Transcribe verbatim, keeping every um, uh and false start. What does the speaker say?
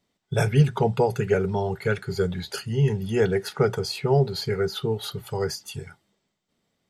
La ville comporte également quelques industries liées à l'exploitation de ses ressources forestières.